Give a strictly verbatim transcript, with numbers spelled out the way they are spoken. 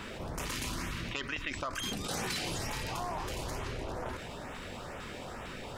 Okay, bleeding, stop.